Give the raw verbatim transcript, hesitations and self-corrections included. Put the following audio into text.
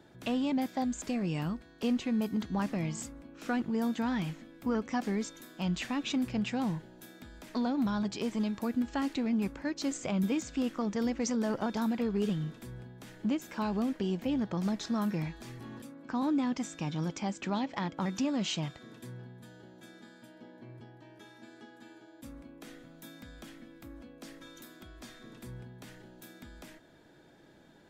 A M F M stereo, intermittent wipers, front-wheel drive, wheel covers, and traction control. Low mileage is an important factor in your purchase, and this vehicle delivers a low odometer reading. This car won't be available much longer. Call now to schedule a test drive at our dealership.